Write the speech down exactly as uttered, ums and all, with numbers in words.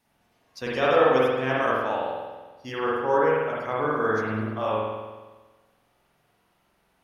Together with Hammerfall, he recorded a cover version of